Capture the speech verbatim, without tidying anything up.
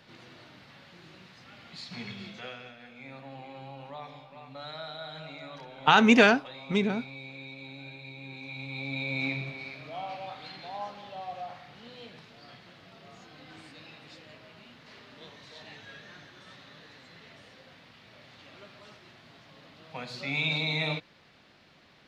Ah, mira, mira.